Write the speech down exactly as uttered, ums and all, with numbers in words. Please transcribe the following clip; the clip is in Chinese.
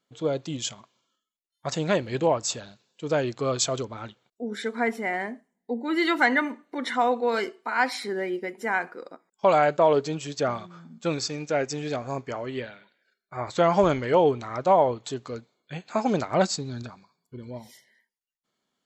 坐在地上，而且应该也没多少钱，就在一个小酒吧里。五十块钱，我估计就反正不超过八十的一个价格。后来到了金曲奖，嗯、郑兴在金曲奖上表演啊，虽然后面没有拿到这个，哎，他后面拿了金曲奖吗？有点忘了。